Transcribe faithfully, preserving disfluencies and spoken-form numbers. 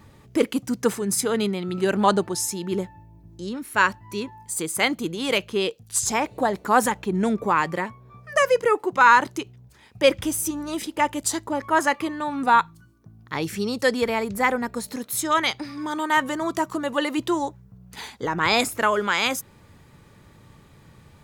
perché tutto funzioni nel miglior modo possibile. Infatti, se senti dire che c'è qualcosa che non quadra, devi preoccuparti, perché significa che c'è qualcosa che non va. Hai finito di realizzare una costruzione, ma non è venuta come volevi tu? La maestra o il maestro